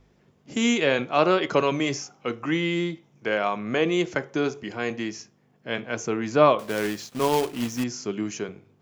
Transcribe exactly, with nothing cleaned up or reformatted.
He and other economists agree there are many factors behind this, and as a result there is no easy solution.